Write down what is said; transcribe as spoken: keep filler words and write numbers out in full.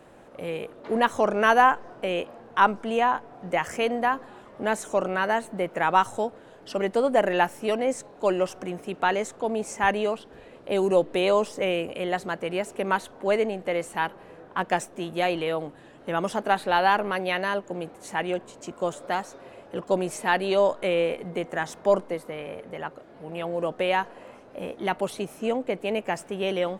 eh, una jornada eh, amplia de agenda, unas jornadas de trabajo, sobre todo de relaciones con los principales comisarios europeos eh, en las materias que más pueden interesar a Castilla y León. Le vamos a trasladar mañana al comisario Chichicostas, el comisario eh, de Transportes de, de la Unión Europea, eh, la posición que tiene Castilla y León